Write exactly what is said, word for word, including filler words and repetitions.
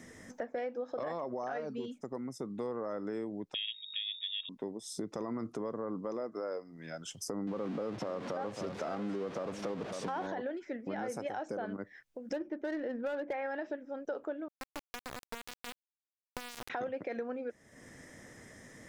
استفاد واخد اه اي وعاد بي. وتتقمص الدور عليه وت... بصي طالما انت بره البلد، يعني شخصية من بره البلد، هتعرفي بالظبط. تتعاملي وتعرفي تاخدي اه خصومات خلوني في الفي اي والناس بي اصلا، هتحترمك. وفضلت طول الاسبوع بتاعي وانا في الفندق كله يحاولوا يكلموني